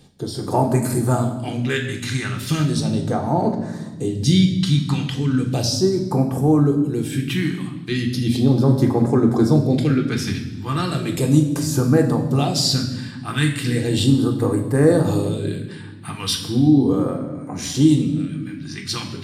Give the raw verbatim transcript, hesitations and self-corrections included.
que ce grand écrivain anglais écrit à la fin des années quarante et dit « qui contrôle le passé contrôle le futur ». Et qui finit en disant « qui contrôle le présent contrôle le passé ». Voilà la mécanique qui se met en place avec les régimes autoritaires euh, à Moscou, euh, en Chine, même des exemples